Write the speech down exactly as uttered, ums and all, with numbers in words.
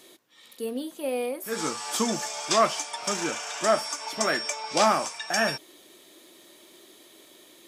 Gimme kiss. Here's a toothbrush, cause your breath smell like wild ass.